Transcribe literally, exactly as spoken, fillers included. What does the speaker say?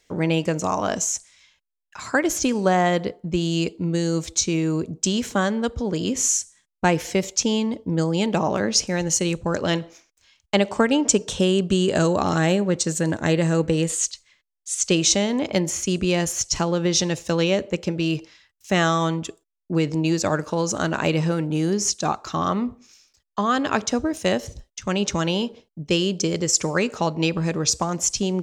Renee Gonzalez. Hardesty led the move to defund the police by fifteen million dollars here in the city of Portland. And according to K B O I, which is an Idaho-based station and C B S television affiliate that can be found with news articles on idaho news dot com, on October fifth, twenty twenty, they did a story called Neighborhood Response Team